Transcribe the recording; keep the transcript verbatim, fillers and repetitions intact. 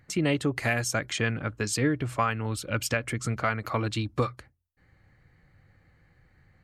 Antenatal Care section of the Zero to Finals Obstetrics and Gynecology book.